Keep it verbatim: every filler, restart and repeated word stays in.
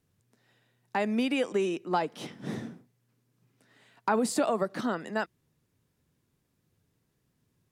I immediately, like, I was so overcome. And that